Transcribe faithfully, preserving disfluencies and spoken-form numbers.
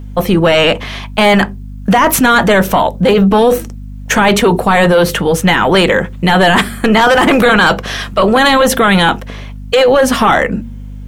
healthy way. And that's not their fault. They've both tried to acquire those tools now, later, now that I, now that I'm grown up. But when I was growing up, it was hard.